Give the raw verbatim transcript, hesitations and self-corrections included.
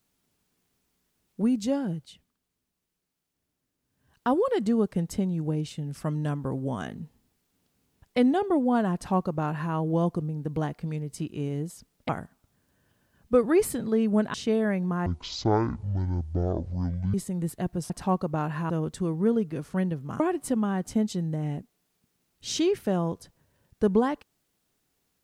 we judge. I want to do a continuation from number one. In number one, I talk about how welcoming the Black community is. But recently, when I'm sharing my excitement about releasing this episode, I talk about how so, to a really good friend of mine, brought it to my attention that she felt the Black